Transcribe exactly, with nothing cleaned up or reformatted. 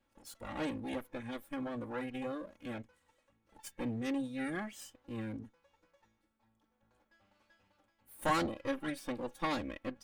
this guy, and we have to have him on the radio, and it's been many years, and fun every single time. And